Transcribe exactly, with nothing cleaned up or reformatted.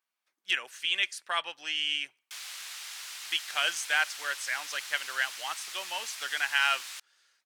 you know, Phoenix probably, because that's where it sounds like Kevin Durant wants to go most, they're going to have